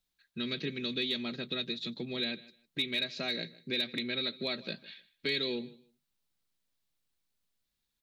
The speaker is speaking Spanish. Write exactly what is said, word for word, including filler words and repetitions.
No me terminó de llamar tanto la atención como la primera saga, de la primera a la cuarta, pero